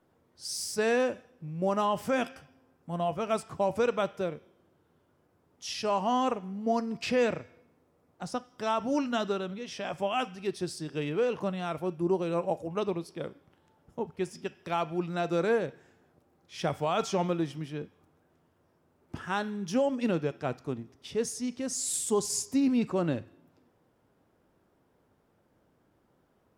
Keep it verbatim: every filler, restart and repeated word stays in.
سه منافق، منافق از کافر بدتر. چهار منکر، اصلا قبول نداره، میگه شفاعت دیگه چه سیغه‌ایه، ول کنی حرفا دروغ، اینا آخونده درست کرد. خب کسی که قبول نداره شفاعت شاملش میشه. پنجم، اینو دقت کنید، کسی که سستی میکنه.